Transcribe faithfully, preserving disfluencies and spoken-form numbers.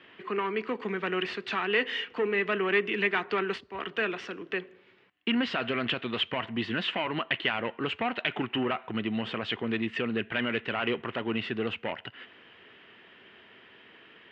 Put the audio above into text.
economico, come valore sociale, come valore di, legato allo sport e alla salute. Il messaggio lanciato da Sport Business Forum è chiaro: lo sport è cultura, come dimostra la seconda edizione del premio letterario Protagonisti dello Sport.